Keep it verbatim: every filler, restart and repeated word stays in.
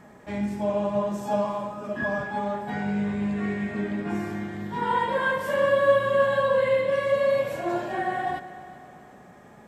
Things fall soft upon your feet, and until we meet again.